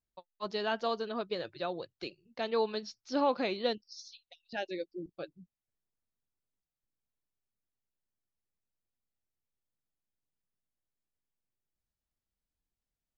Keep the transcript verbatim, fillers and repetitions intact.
结扎之后真的会变得比较稳定，感觉我们之后可以认识一下这个部分。